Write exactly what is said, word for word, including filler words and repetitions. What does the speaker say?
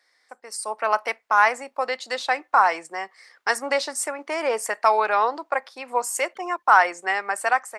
essa pessoa para ela ter paz e poder te deixar em paz, né? Mas não deixa de ser o interesse, você tá orando para que você tenha paz, né? Mas será que você